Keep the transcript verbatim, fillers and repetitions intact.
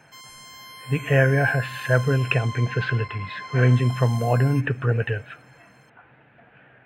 The area has several camping facilities, ranging from modern to primitive.